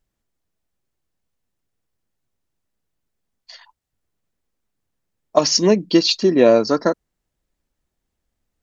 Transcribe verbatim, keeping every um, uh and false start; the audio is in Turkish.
Aslında geç değil ya. Zaten